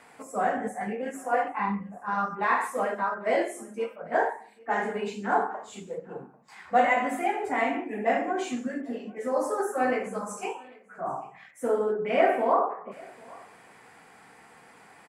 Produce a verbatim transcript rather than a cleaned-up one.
soil, this alluvial soil and uh, black soil are well suited for the cultivation of sugarcane. But at the same time, remember, sugarcane is also a soil exhausting crop. So therefore,